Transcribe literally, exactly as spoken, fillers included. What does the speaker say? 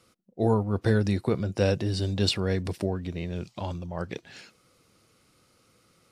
or repair the equipment that is in disarray before getting it on the market.